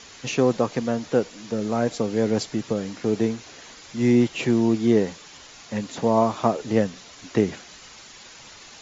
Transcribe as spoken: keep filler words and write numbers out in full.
The show documented the lives of various people, including Yu Zhuye and Chua Hak Lien, Dave.